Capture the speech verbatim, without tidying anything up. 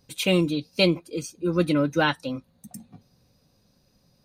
changes since its original drafting.